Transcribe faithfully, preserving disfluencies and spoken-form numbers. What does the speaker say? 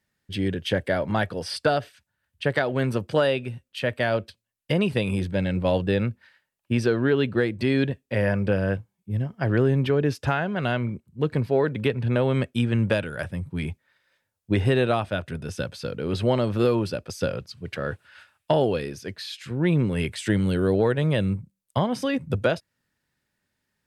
you to check out Michael's stuff, check out Winds of Plague, check out anything he's been involved in. He's a really great dude, and uh, you know, I really enjoyed his time, and I'm looking forward to getting to know him even better. I think we we hit it off after this episode. It was one of those episodes which are always extremely, extremely rewarding, and honestly, the best.